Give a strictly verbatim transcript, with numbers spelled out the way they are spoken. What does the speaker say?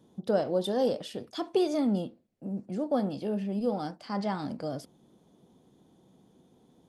对，我觉得也是。它毕竟你你如果你就是用了它这样一个